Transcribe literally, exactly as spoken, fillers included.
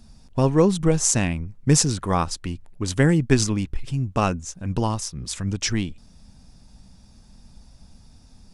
While Rosebreast sang, Missus Grosbeak was very busily picking buds and blossoms from the tree.